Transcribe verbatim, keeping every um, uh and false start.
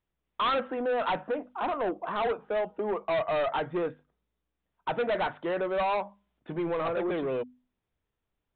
honestly, man, I think, I don't know how it fell through, or, or I just, I think I got scared of it all, to be one hundred with you. Really...